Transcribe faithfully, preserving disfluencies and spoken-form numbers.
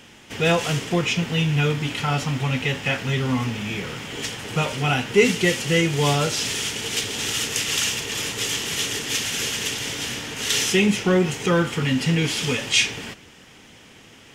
Well, unfortunately, no, because I'm going to get that later on in the year. But what I did get today was Saints Row the Third for Nintendo Switch.